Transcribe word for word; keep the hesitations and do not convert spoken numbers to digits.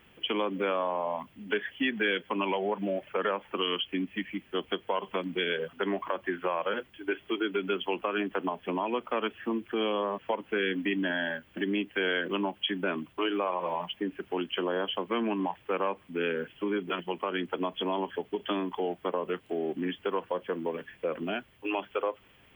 acela de a deschide până la urmă o fereastră științifică pe partea de democratizare și de studii de dezvoltare internațională care sunt foarte bine primite în Occident. Noi la Științe Politice la Iași avem un masterat de studii de dezvoltare internațională făcut în cooperare cu Ministerul Afacerilor Externe, un masterat